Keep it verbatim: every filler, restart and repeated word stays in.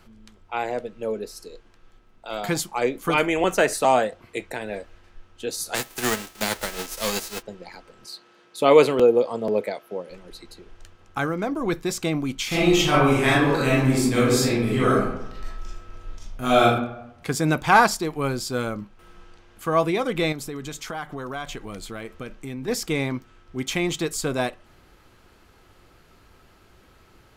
I haven't noticed it. Because uh, I, I mean, once I saw it, it kind of just I threw in the background as, oh, this is a thing that happens. So I wasn't really on the lookout for it in R C two. I remember with this game we changed how we handled enemies noticing the hero. Because uh, in the past it was, um, for all the other games, they would just track where Ratchet was, right? But in this game, we changed it so that